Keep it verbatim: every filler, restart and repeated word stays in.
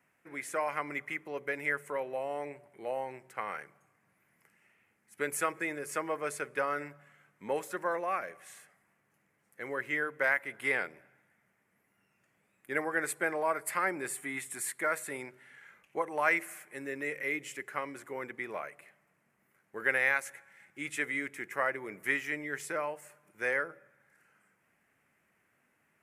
We saw how many people have been here for a long, long time. It's been something that some of us have done most of our lives, and we're here back again. You know, we're going to spend a lot of time this feast discussing what life in the age to come is going to be like. We're going to ask each of you to try to envision yourself there.